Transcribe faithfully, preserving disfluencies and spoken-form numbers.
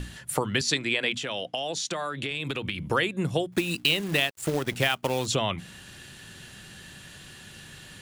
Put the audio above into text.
for missing the N H L All-Star game. It'll be Braden Holtby in net for the Capitals on